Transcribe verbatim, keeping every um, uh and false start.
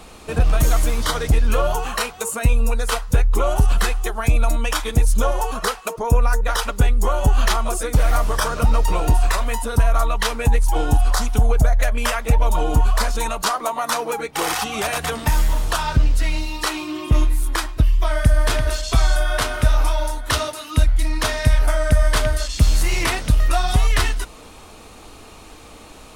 The thing I seen sure to get low. Ain't the same when it's up that close. Make it rain, I'm making it snow. Work the pole, I got the bang roll. I'ma say that I prefer them no clothes. I'm into that, I love women exposed. She threw it back at me, I gave her move. Cash ain't a problem, I know where it goes. She had them apple bottom jeans, jean boots with the fur. The whole club was looking at her. She hit the floor.